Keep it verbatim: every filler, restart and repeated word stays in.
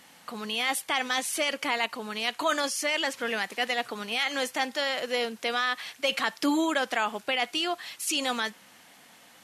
comunidad, estar más cerca de la comunidad, conocer las problemáticas de la comunidad. No es tanto de, de un tema de captura o trabajo operativo, sino más